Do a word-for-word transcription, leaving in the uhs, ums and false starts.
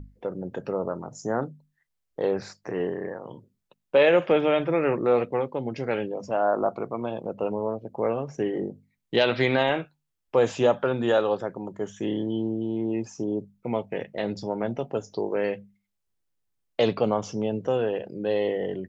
actualmente programación. Este, pero pues obviamente lo, lo recuerdo con mucho cariño. O sea, la prepa me, me trae muy buenos recuerdos y, y al final, pues sí aprendí algo. O sea, como que sí, sí, como que en su momento pues tuve el conocimiento de, del